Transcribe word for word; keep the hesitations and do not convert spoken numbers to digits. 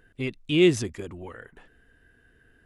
It is a good word.